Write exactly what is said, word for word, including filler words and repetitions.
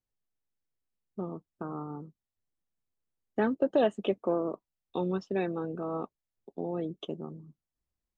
そうか。ジャンププラス結構面白い漫画多いけどな。